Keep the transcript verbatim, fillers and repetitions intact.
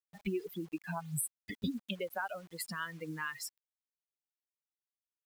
beautifully, because it is that understanding that